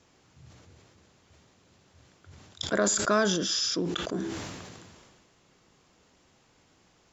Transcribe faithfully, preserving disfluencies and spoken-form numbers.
расскажешь шутку